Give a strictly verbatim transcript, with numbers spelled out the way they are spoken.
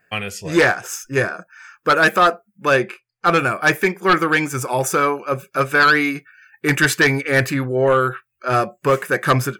honestly. Yes, yeah. But I thought, like, I don't know. I think Lord of the Rings is also a, a very interesting anti-war uh, book that comes at,